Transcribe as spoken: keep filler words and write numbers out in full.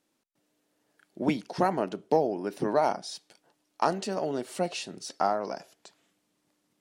We crammer the bowl with a rasp until only fractions are left.